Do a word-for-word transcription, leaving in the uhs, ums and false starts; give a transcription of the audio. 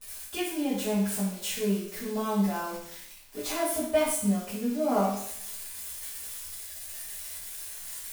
Give me a drink from the tree, Kumongo, which has the best milk in the world.